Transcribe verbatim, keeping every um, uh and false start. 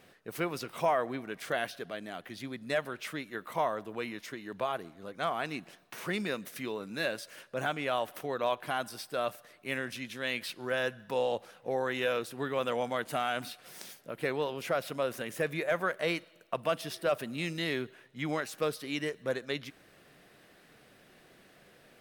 If it was a car, we would have trashed it by now because you would never treat your car the way you treat your body. You're like, no, I need premium fuel in this. But how many of y'all have poured all kinds of stuff, energy drinks, Red Bull, Oreos? We're going there one more time. Okay, well, we'll try some other things. Have you ever ate a bunch of stuff and you knew you weren't supposed to eat it, but it made you